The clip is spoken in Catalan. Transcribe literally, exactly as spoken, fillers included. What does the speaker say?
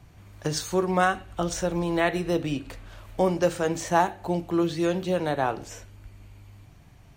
Es formà al Seminari de Vic, on defensà conclusions generals.